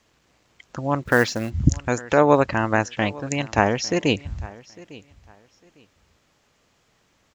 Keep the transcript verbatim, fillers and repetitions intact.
The one person has double the combat strength of the entire city.